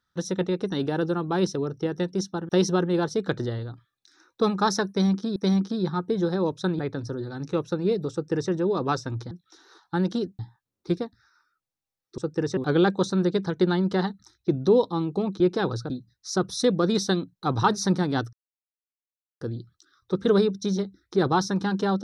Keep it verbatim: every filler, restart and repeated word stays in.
से कटेगा कितना, ग्यारह दूना बाईस है, वरती आते हैं तीस बार, तेईस बार में ग्यारह से कट जाएगा। तो हम कह सकते हैं कि हैं कि यहाँ पे जो है ऑप्शन राइट आंसर हो जाएगा, यानी कि ऑप्शन ये दो सौ तिरसठ जो वो अभाज्य संख्या है, यानी कि ठीक है दो सौ तिरसठ। अगला क्वेश्चन देखिए थर्टी नाइन क्या है कि दो अंकों की क्या होगा, इसका सबसे बड़ी अभाज्य संख्या ज्ञात करिए। तो फिर वही चीज़ है कि अभाज्य संख्या क्या होता